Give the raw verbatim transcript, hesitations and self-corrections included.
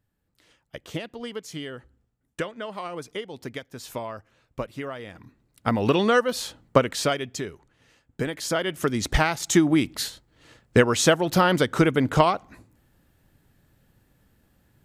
I can't believe it's here. Don't know how I was able to get this far, but here I am. I'm a little nervous, but excited too. Been excited for these past two weeks. There were several times I could have been caught,